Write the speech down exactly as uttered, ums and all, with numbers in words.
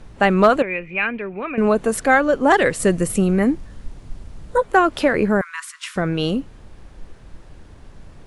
Thy mother is yonder woman with the scarlet letter, said the seaman. Wilt thou carry her a message from me?